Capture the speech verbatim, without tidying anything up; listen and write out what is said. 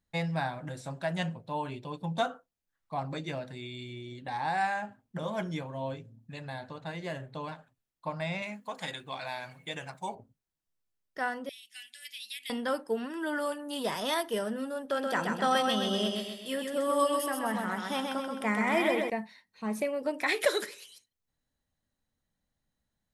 xen vào đời sống cá nhân của tôi thì tôi không thích. Còn bây giờ thì đã đỡ hơn nhiều rồi, nên là tôi thấy gia đình tôi á, con ấy có thể được gọi là một gia đình hạnh phúc. Còn thì còn tôi thì gia đình tôi cũng luôn luôn như vậy á, kiểu luôn luôn tôn trọng tôi nè, yêu thương, xong rồi hỏi han con cái, rồi cả hỏi xem con cái con